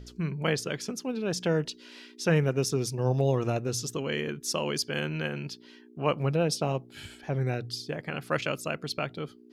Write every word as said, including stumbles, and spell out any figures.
hmm, wait a sec, since when did I start saying that this is normal or that this is the way it's always been? And what when did I stop having that yeah kind of fresh outside perspective?